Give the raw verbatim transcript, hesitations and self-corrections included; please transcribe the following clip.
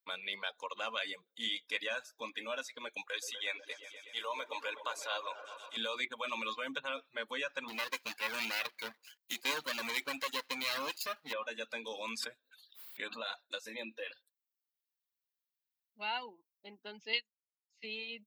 ni me acordaba y, y quería continuar, así que me compré el siguiente y luego me compré el pasado y luego dije, bueno, me los voy a empezar, me voy a terminar de comprar un arco y todo, cuando me di cuenta ya tenía ocho y ahora ya tengo once, que es la, la serie entera. Wow, entonces sí